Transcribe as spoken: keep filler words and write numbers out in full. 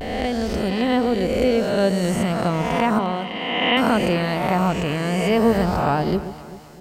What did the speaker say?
cinquante, quarante et un, quarante et un, zéro vingt-trois.